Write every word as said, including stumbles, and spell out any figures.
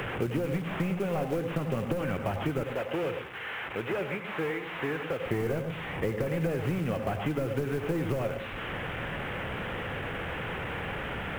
No dia vinte e cinco, em Lagoa de Santo Antônio, a partir das quatorze. No dia vinte e seis, sexta-feira, em Canindezinho, a partir das dezesseis horas.